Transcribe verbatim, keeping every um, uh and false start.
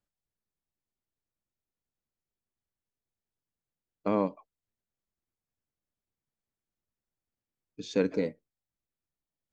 اه، الشركات.